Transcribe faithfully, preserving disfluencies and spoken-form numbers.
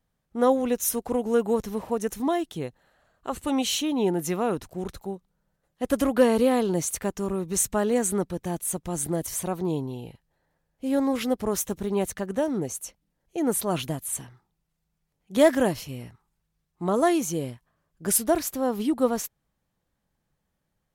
На улицу круглый год выходят в майке, а в помещении надевают куртку. Это другая реальность, которую бесполезно пытаться познать в сравнении. Ее нужно просто принять как данность и наслаждаться. География. Малайзия – государство в юго-востоке.